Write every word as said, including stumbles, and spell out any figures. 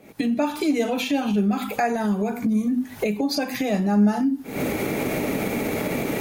Une partie des recherches de Marc-Alain Waknin est consacrée à Naaman.